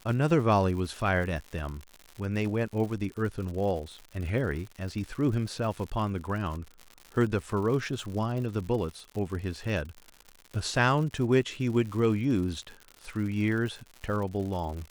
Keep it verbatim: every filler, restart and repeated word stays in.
Another volley was fired at them when they went over the earthen walls, and Harry, as he threw himself upon the ground, heard the ferocious whine of the bullets over his head, a sound to which he would grow used through years terrible long.